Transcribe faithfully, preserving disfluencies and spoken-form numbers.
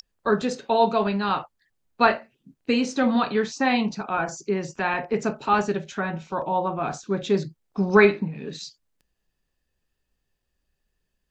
or just all going up. But based on what you're saying to us is that it's a positive trend for all of us, which is great news.